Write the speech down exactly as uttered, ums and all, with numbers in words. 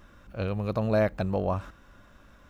เออมันก็ต้องแลกกันปะวะ